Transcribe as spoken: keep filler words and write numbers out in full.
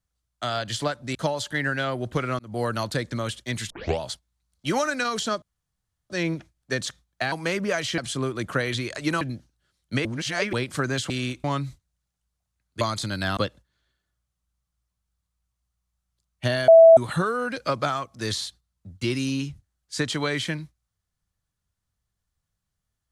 Uh, just let the call screener know. We'll put it on the board, and I'll take the most interesting calls. You want to know something that's maybe I should absolutely crazy. You know, maybe should I wait for this one? Johnson announced, but have you heard about this Diddy situation?